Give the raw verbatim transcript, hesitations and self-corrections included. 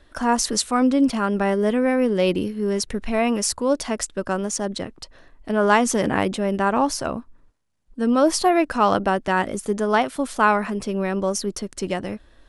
class was formed in town by a literary lady who is preparing a school textbook on the subject, and Eliza and I joined that also. The most I recall about that is the delightful flower hunting rambles we took together.